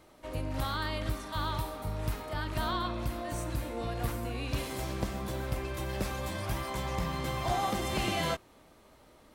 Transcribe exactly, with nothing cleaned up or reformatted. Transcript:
In meinem Traum, da gab es nur noch dich. Und wir